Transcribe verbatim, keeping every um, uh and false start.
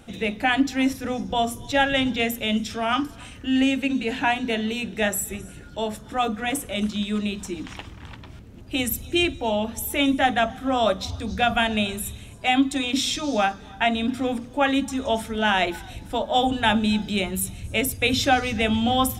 the country through both challenges and triumph, leaving behind a legacy of progress and unity. His people-centered approach to governance aimed to ensure an improved quality of life for all Namibians, especially the most